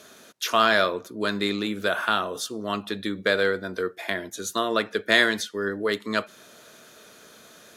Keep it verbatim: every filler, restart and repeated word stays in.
child, when they leave the house, want to do better than their parents. It's not like the parents were waking up